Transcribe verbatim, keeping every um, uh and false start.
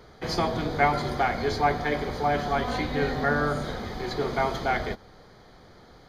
Something bounces back, just like taking a flashlight, shooting in a mirror, it's going to bounce back at